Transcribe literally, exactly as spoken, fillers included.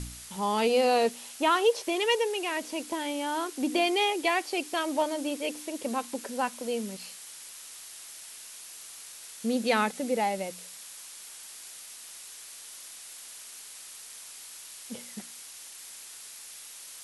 Hayır. Ya hiç denemedin mi gerçekten ya? Bir dene gerçekten bana diyeceksin ki bak bu kız haklıymış. Midye artı bira evet.